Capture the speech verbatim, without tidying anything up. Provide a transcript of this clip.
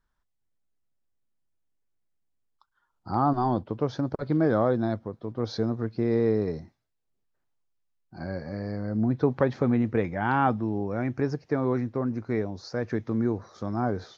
Ah, não, eu tô torcendo para que melhore, né? Eu tô torcendo porque é, é é muito pai de família empregado. É uma empresa que tem hoje em torno de quê? Uns sete, oito mil funcionários.